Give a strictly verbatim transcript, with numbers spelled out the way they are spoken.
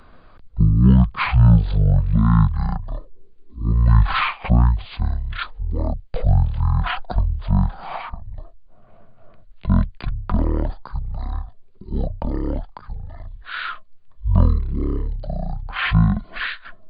which you've related only strengthens my previous conviction that the document or documents no longer exist.